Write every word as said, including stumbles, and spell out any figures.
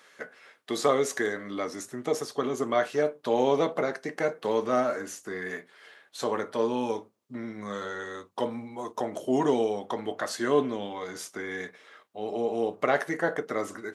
Tú sabes que en las distintas escuelas de magia, toda práctica, toda, este, sobre todo, mm, eh, con- conjuro o convocación o este o, o- o práctica que, trasgre-